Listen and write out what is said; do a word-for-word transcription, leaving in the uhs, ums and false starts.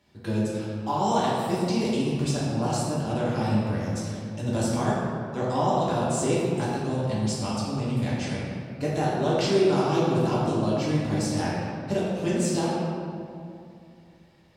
goods, all at fifty to eighty percent less than other high-end brands. And the best part? They're all about safe, ethical, and responsible manufacturing. Get that luxury vibe without the luxury price tag. Hit up Quince dot com.